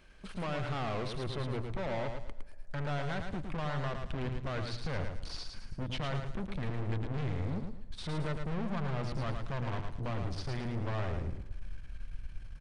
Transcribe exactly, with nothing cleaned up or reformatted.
My house was on the top, and I had to climb up to it by steps, which I took in with me, so that no one else might come up by the same way.